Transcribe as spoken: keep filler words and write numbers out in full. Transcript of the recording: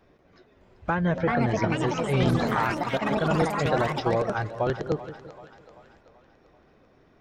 Pan-Africanism is aimed at the economic, intellectual, and political